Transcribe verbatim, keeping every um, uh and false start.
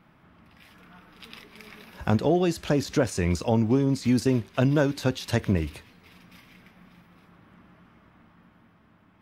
And always place dressings on wounds using a no-touch technique.